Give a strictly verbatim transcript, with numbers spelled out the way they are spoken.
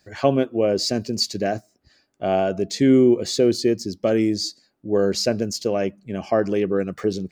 Helmut was sentenced to death. Uh, the two associates, his buddies, were sentenced to like, you know, hard labor in a prison